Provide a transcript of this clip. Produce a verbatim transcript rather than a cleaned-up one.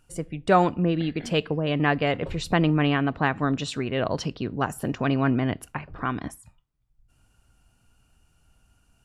If you don't, maybe you could take away a nugget. If you're spending money on the platform, just read it. It'll take you less than twenty-one minutes, I promise.